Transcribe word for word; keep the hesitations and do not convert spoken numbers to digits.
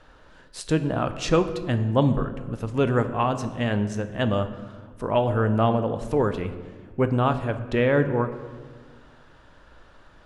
stood now choked and lumbered with a litter of odds and ends that Emma, for all her nominal authority, would not have dared or